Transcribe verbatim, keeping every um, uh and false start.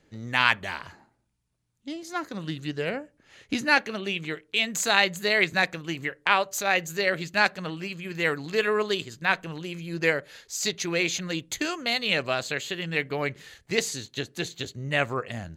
Nada. He's not going to leave you there. He's not going to leave your insides there. He's not going to leave your outsides there. He's not going to leave you there literally. He's not going to leave you there situationally. Too many of us are sitting there going, this is just, this just never ends.